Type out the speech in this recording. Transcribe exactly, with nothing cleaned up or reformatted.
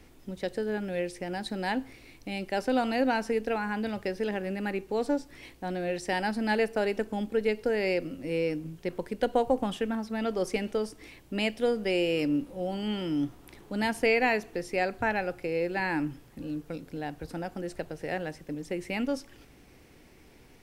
muchachos de la Universidad Nacional. En el caso de la UNED van a seguir trabajando en lo que es el Jardín de Mariposas. La Universidad Nacional está ahorita con un proyecto de, eh, de poquito a poco construir más o menos doscientos metros de un, una acera especial para lo que es la, la persona con discapacidad, la siete mil seiscientos.